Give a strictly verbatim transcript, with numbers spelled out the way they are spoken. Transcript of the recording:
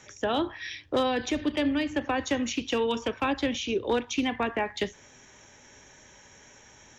Să, ce putem noi să facem și ce o să facem și oricine poate accesa